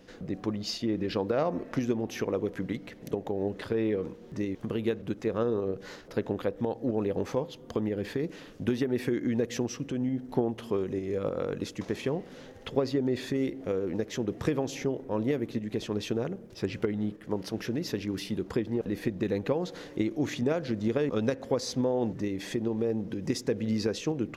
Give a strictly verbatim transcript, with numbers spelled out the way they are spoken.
des policiers et des gendarmes, plus de monde sur la voie publique. Donc on crée des brigades de terrain très concrètement où on les renforce, premier effet. Deuxième effet, une action soutenue contre les, euh, les stupéfiants. Troisième effet, euh, une action de prévention en lien avec l'éducation nationale. Il ne s'agit pas uniquement de sanctionner, il s'agit aussi de prévenir les faits de délinquance. Et au final, je dirais un accroissement des phénomènes de déstabilisation de